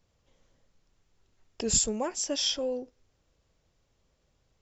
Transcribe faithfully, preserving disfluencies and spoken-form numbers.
ты с ума сошел